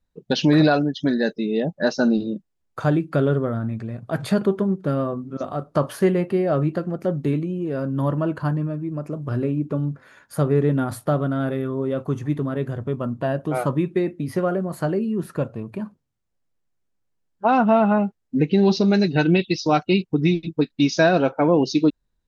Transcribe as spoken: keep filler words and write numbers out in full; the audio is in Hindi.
कश्मीरी लाल मिर्च मिल जाती है यार, ऐसा नहीं है। खाली कलर बढ़ाने के लिए? अच्छा, तो तुम त- तब से लेके अभी तक मतलब डेली नॉर्मल खाने में भी, मतलब भले ही तुम सवेरे नाश्ता बना रहे हो या कुछ भी तुम्हारे घर पे बनता है, तो हाँ सभी पे पीसे वाले मसाले ही यूज करते हो क्या? हाँ हाँ हाँ। लेकिन वो सब मैंने घर में पिसवा के ही खुद ही पीसा है और रखा हुआ है, उसी को